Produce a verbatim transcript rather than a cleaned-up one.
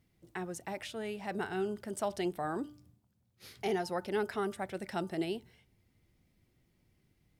I was actually had my own consulting firm, and I was working on a contract with a company.